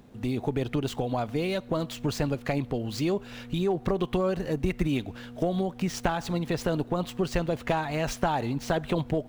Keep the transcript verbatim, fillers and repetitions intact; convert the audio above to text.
de coberturas como aveia, quantos por cento vai ficar em pousio, e o produtor de trigo, como que está se manifestando, quantos por cento vai ficar esta área. A gente sabe que é um pouco